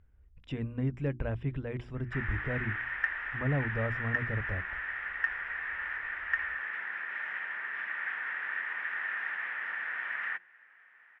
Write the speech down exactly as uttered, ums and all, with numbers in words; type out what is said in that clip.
चेन्नईतल्या ट्रॅफिक लाईट्सवरचे भिकारी मला उदासवाणं करतात.